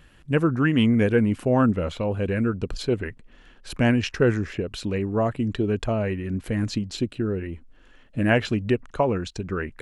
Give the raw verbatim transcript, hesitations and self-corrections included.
Never dreaming that any foreign vessel had entered the Pacific, Spanish treasure ships lay rocking to the tide in fancied security, and actually dipped colors to Drake.